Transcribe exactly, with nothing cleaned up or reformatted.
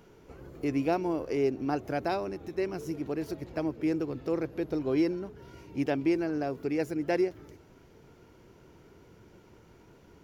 eh, digamos, eh, maltratados en este tema, así que por eso es que estamos pidiendo con todo respeto al gobierno y también a la autoridad sanitaria